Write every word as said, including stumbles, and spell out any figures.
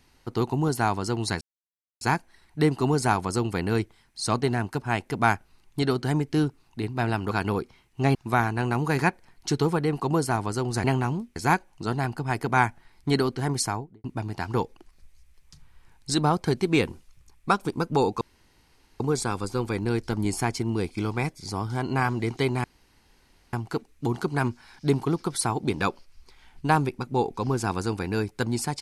Tối có mưa rào và dông rải rác, đêm có mưa rào và dông vài nơi, gió Tây Nam cấp hai, cấp ba, nhiệt độ từ hai mươi tư đến ba mươi lăm độ. Hà Nội, ngày và nắng nóng gay gắt, chiều tối và đêm có mưa rào và dông rải nắng nóng rác, gió Nam cấp hai, cấp ba, nhiệt độ từ hai mươi sáu đến ba mươi tám độ. Dự báo thời tiết biển, Bắc Vịnh Bắc Bộ có mưa rào và dông vài nơi, tầm nhìn xa trên mười ki lô mét, gió Nam đến Tây Nam cấp bốn, cấp năm, đêm có lúc cấp sáu, biển động. Nam Vịnh Bắc Bộ có mưa rào và dông vài nơi, tầm nhìn xa